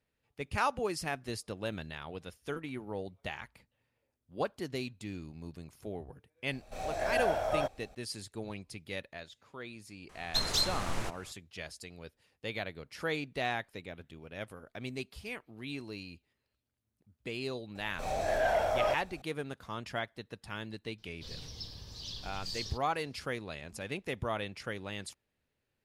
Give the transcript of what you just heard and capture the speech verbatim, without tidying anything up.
The Cowboys have this dilemma now with a thirty-year-old Dak. What do they do moving forward? And look, I don't think that this is going to get as crazy as some are suggesting with they got to go trade Dak, they got to do whatever. I mean, they can't really bail now. You had to give him the contract at the time that they gave him. Uh, they brought in Trey Lance. I think they brought in Trey Lance